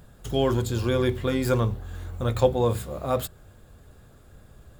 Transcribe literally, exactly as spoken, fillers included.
scored, which is really pleasing, and, and a couple of abs